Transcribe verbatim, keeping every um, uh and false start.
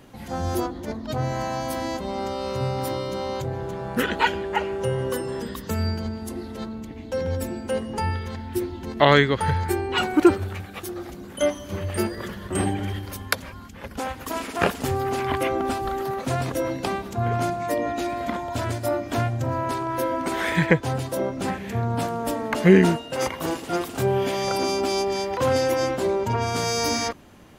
아 이거 후드. 에휴.